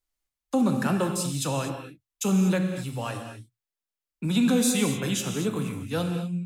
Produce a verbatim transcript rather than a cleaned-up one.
都能感到自在，盡力而為。唔應該使用比賽嘅一個原因